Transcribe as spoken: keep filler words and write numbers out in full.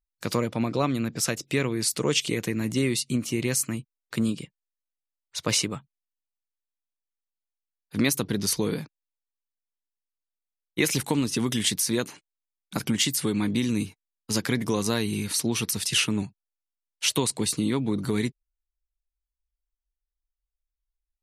которая помогла мне написать первые строчки этой, надеюсь, интересной книги. Спасибо. Вместо предисловия. Если в комнате выключить свет, отключить свой мобильный, закрыть глаза и вслушаться в тишину, что сквозь нее будет говорить